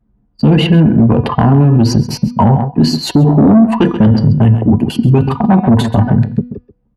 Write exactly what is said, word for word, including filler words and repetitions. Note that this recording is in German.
Solche Übertrager besitzen auch bis zu hohen Frequenzen ein gutes Übertragungsverhalten.